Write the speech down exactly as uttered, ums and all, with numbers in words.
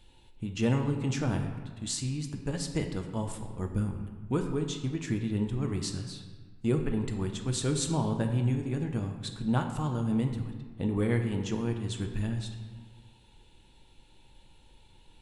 He generally contrived to seize the best bit of offal or bone, with which he retreated into a recess, the opening to which was so small that he knew the other dogs could not follow him into it, and where he enjoyed his repast